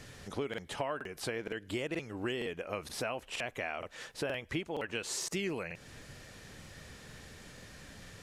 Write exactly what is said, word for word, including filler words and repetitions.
including Target, say that they're getting rid of self-checkout, saying people are just stealing